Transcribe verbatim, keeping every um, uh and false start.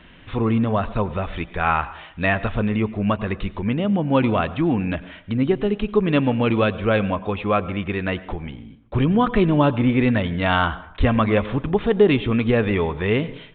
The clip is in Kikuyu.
bũrũri-inĩ wa South Africa na yatabanĩrio kuma tarĩki ikũmi na ĩmwe mweri wa June nginyagia tarĩki ikũmi na ĩmwe mweri wa Julai mwaka ũcio wa ngiri igĩrĩ na ikũmi. Kũrĩ mwaka-inĩ wa ngiri igĩrĩ na inya, kĩama gĩa Football Federation gĩa thĩ yothe